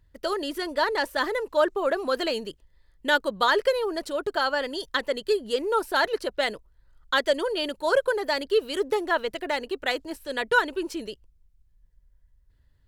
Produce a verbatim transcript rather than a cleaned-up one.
తో నిజంగా నా సహనం కోల్పోవడం మొదలైంది. నాకు బాల్కనీ ఉన్న చోటు కావాలని అతనికి ఎన్నోసార్లు చెప్పాను, అతను నేను కోరుకున్నదానికి విరుద్ధంగా వెతకడానికి ప్రయత్నిస్తున్నట్టు అనిపించింది.